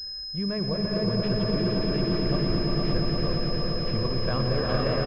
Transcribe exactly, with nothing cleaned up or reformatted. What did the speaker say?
You may wait for when such beautiful things come from the ship. She will be found there today.